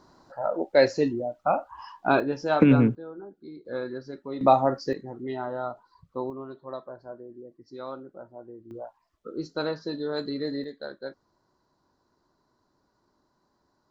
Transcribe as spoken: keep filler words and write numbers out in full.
था वो कैसे लिया था। अ, जैसे आप हम्म हम्म, जानते हो ना कि अ, जैसे कोई बाहर से घर में आया तो उन्होंने थोड़ा पैसा दे दिया, किसी और ने पैसा दे दिया, तो इस तरह से जो है धीरे धीरे कर कर